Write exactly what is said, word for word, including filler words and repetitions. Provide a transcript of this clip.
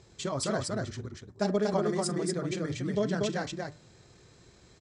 آثار اثر روش شده بود. درباره کارنامه سینمایی داریوش لاهیجویی با جمشید اکبری